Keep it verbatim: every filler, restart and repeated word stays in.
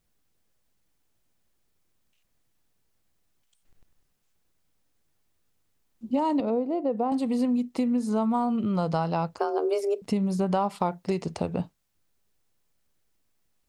Yani öyle de bence bizim gittiğimiz zamanla da alakalı. Biz gittiğimizde daha farklıydı tabii.